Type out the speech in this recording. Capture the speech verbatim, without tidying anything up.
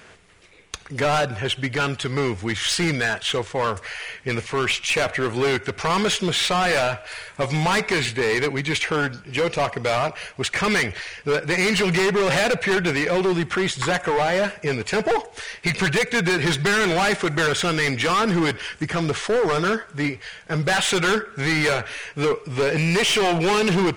God has begun to move. We've seen that so far in the first chapter of Luke. The promised Messiah of Micah's day that we just heard Joe talk about was coming. The, the angel Gabriel had appeared to the elderly priest Zechariah in the temple. He predicted that his barren wife would bear a son named John, who would become the forerunner, the ambassador, the, uh, the, the initial one who would